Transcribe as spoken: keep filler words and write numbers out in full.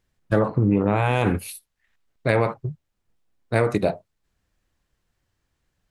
Lewat sembilan. Lewat, lewat tidak?